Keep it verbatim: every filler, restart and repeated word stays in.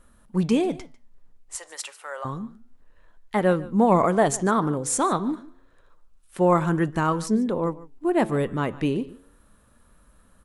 "We did," said Mister Furlong, "at a more or less nominal sum. Four hundred thousand, or whatever it might be."